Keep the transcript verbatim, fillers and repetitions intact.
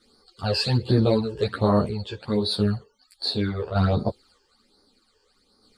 I simply loaded the car into Poser to um,